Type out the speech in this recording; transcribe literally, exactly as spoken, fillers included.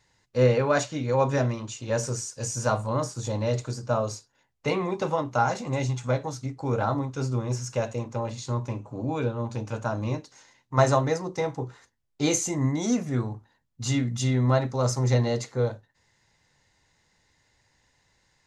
É, eu acho que, obviamente, essas, esses avanços genéticos e tal tem muita vantagem, né? A gente vai conseguir curar muitas doenças que até então a gente não tem cura, não tem tratamento, mas ao mesmo tempo, esse nível de, de manipulação genética